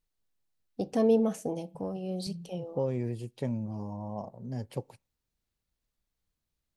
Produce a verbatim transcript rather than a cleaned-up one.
痛みますね、こういう事件は。こういう事件がね、ちょく